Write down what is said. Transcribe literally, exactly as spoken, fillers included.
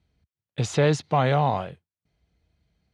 It says by eye.